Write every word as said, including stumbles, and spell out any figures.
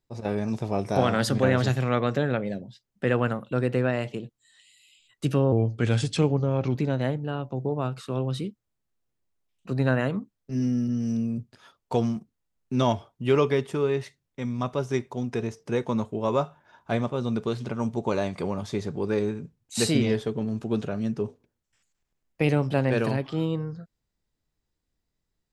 O sea, que no hace falta. Bueno, eso podríamos hacerlo lo contrario y lo miramos. Pero bueno, lo que te iba a decir. Tipo, ¿pero has hecho alguna rutina de AIMLab o Kovacs o algo así? ¿Rutina de A I M? Mm, con... No, yo lo que he hecho es en mapas de Counter-Strike cuando jugaba, hay mapas donde puedes entrenar un poco el A I M, que bueno, sí, se puede definir Sí, eso como un poco de entrenamiento. pero en plan el Pero tracking.